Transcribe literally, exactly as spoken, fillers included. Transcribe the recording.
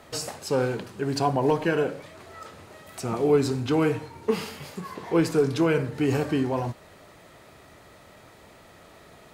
So every time I look at it, to always enjoy, always to enjoy and be happy while I'm